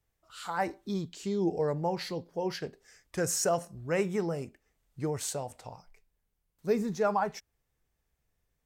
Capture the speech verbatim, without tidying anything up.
high E Q or emotional quotient to self-regulate your self-talk. Ladies and gentlemen, I